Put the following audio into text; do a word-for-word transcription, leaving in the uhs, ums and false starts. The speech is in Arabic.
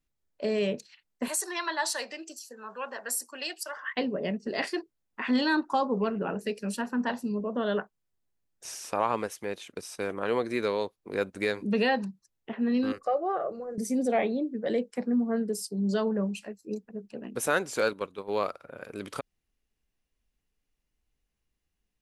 آه، تحس ان هي ملهاش ايدنتيتي في الموضوع ده. بس الكليه بصراحه حلوه يعني في الاخر. احنا لنا نقابه برضو على فكره، مش عارفه انت عارف الموضوع ده ولا لا. الصراحة ما سمعتش، بس معلومة جديدة اهو، بجد جامد. بجد احنا لينا مم. نقابه مهندسين زراعيين، بيبقى ليك كارنيه مهندس ومزاوله ومش عارف ايه حاجات كمان. بس عندي سؤال برضو، هو اللي بيتخرج